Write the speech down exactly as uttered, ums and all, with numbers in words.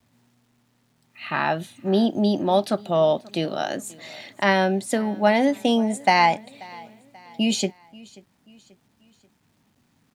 have meet meet multiple doulas. Um, so one of the things that you should